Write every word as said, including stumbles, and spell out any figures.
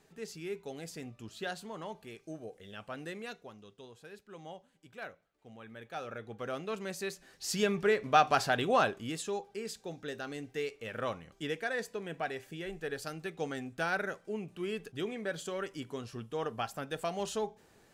sigue con ese entusiasmo, ¿no?, que hubo en la pandemia cuando todo se desplomó y claro, como el mercado recuperó en dos meses, siempre va a pasar igual y eso es completamente erróneo. Y de cara a esto me parecía interesante comentar un tuit de un inversor y consultor bastante famoso